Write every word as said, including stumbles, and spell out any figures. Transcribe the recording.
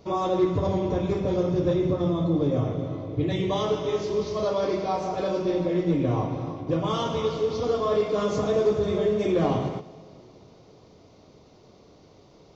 വിപ്ലവം തല്ലിത്തകർത്ത് തരിപ്പണമാക്കുകയാണ്. പിന്നെ ഇബാദത്തിൽ സൂക്ഷ്മത പാലിക്കാൻ സഹലവത്തിന് കഴിഞ്ഞില്ല, ജമാഅത്തിൽ സൂക്ഷ്മത പാലിക്കാൻ സഹലവത്തിന് കഴിഞ്ഞില്ല.